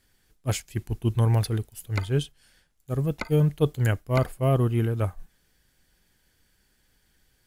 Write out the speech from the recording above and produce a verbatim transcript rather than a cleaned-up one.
Aș fi putut normal să le customizez, dar văd că tot îmi apar farurile, da.